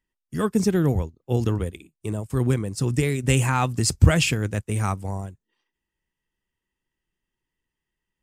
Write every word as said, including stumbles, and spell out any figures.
you're considered old, old already, you know, for women. So they they have this pressure that they have on